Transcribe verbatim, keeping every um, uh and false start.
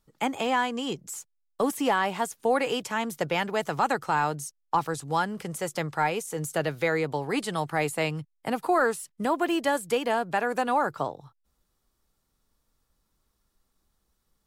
and A I needs. O C I has four to eight times the bandwidth of other clouds, offers one consistent price instead of variable regional pricing, and of course, nobody does data better than Oracle.